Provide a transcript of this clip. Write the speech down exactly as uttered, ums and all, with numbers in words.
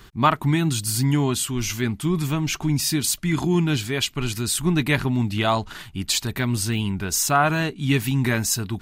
Marco Mendes desenhou a sua juventude. Vamos conhecer Spirou nas vésperas da Segunda Guerra Mundial e destacamos ainda Sara e a Vingança do